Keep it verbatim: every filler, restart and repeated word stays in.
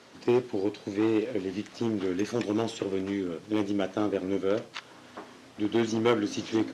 pour retrouver les victimes de l'effondrement survenu lundi matin vers neuf heures de deux immeubles situés